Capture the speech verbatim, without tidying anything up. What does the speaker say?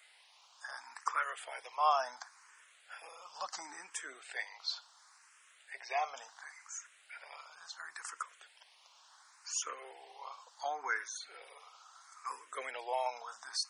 and clarify the mind, uh, looking into things, examining things, uh, is very difficult. So uh, always uh, going along with this